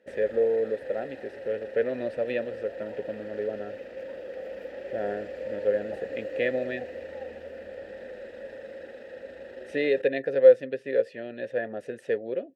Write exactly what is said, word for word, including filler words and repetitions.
hacer lo, los trámites y todo eso, pero no sabíamos exactamente cuándo nos lo iban a dar. O sea, no sabían en qué momento. Sí, tenían que hacer varias investigaciones, además el seguro